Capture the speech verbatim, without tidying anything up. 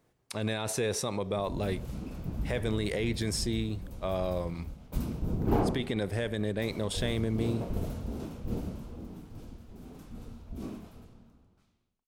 and then I said something about like heavenly agency. Um, speaking of heaven, it ain't no shame in me.